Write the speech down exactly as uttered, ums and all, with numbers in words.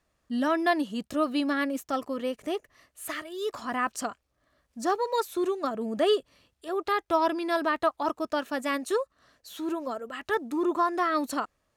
London Heathrow विमानस्थलको रेखदेख साह्रै खराब छ। जब म सुरुङ्गहरू हुँदै एउटा टर्मिनलबाट अर्कोतर्फ जान्छु, सुरुङ्गहरूबाट दुर्गन्ध आउँछ।